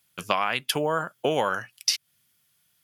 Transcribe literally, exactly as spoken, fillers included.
Divide Tour or